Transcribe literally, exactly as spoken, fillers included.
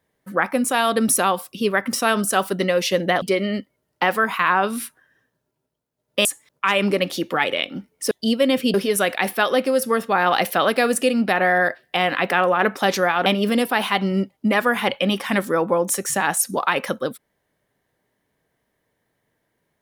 reconciled himself. He reconciled himself with the notion that he didn't ever have a, I am going to keep writing. So even if he, he was like, I felt like it was worthwhile. I felt like I was getting better and I got a lot of pleasure out. And even if I hadn't never had any kind of real world success, well, I could live.